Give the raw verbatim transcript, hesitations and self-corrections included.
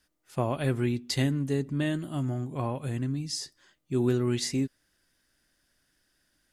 For every ten dead men among our enemies, you will receive